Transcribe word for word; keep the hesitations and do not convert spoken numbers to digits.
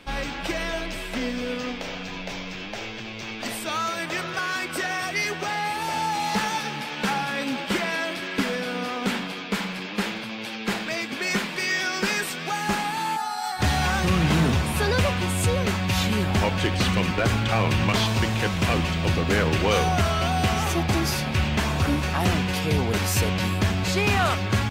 I can feel it's all in your mind anyway. I can feel make me feel this way. Who are you? Sonobuki Shio. Shio. Objects from that town must be kept out of the real world. I don't care what he said to you. Shio!